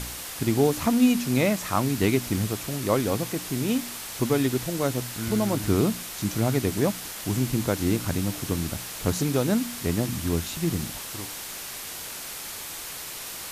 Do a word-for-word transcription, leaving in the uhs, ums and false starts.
그리고 삼 위 중에 사 위 네 개 팀 해서 총 열여섯 개 팀이 조별리그 통과해서 음. 토너먼트 진출하게 되고요. 우승팀까지 가리는 구조입니다. 결승전은 내년 이월 십일입니다. 그렇군요.